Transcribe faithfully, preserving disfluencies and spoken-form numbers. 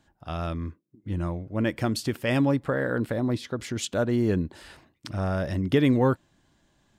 Um, you know, when it comes to family prayer and family scripture study and, uh, and getting work